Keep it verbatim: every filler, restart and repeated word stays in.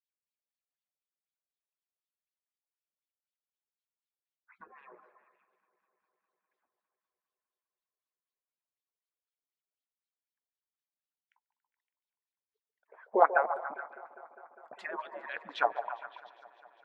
Guarda, ti devo dire, diciamo